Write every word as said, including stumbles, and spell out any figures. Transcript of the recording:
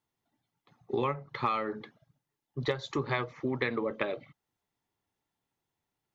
Worked hard just to have food and water.